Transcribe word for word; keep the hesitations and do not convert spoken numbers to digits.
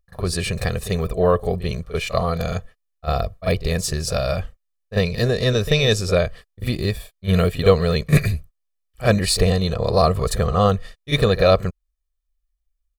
acquisition kind of thing with Oracle being pushed on uh, uh, ByteDance's uh, thing. And the, and the thing is, is that if you, if, you know, if you don't really understand, you know, a lot of what's going on, you can look it up and